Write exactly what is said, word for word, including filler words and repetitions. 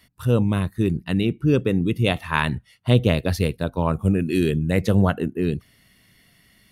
เพิ่มมากขึ้นอันนี้เพื่อเป็นวิทยาทานให้แก่เกษตรกรคนอื่นๆในจังหวัดอื่นๆ